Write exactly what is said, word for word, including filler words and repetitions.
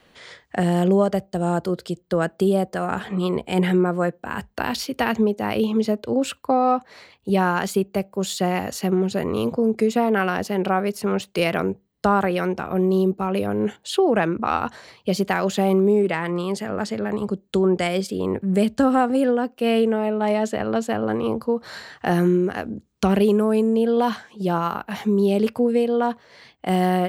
ö, luotettavaa tutkittua tietoa, niin enhän mä voi päättää sitä, että mitä ihmiset uskoo. Ja sitten kun se semmoisen niin kuin kyseenalaisen ravitsemustiedon tarjonta on niin paljon suurempaa ja sitä usein myydään niin sellaisilla niin kuin tunteisiin vetoavilla keinoilla ja sellaisella niin kuin, äm, tarinoinnilla ja mielikuvilla, ää,